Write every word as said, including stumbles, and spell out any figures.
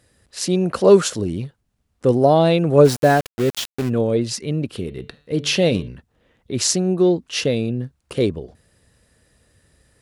Seen closely, the line was that which the noise indicated, a chain, a single chain cable.